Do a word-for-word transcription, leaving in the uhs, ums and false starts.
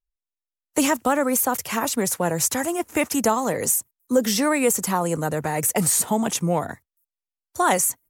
They have buttery soft cashmere sweaters starting at fifty dollars, luxurious Italian leather bags, and so much more. Plus,